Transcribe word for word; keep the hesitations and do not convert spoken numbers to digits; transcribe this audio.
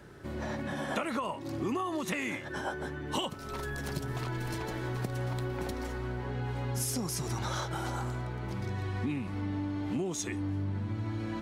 誰か馬を持て。はっ。そうそうだな。うん、申せ。